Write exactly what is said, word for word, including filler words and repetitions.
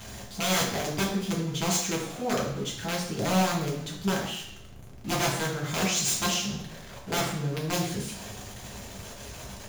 and by a deprecating gesture of horror which caused the Elon lady to blush, either from her harsh suspicion or from the relief of